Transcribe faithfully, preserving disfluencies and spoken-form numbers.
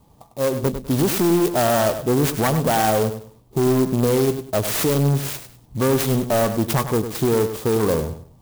Uh, but did you see uh, there was one guy who made a Sims version of the Chocolatier trailer?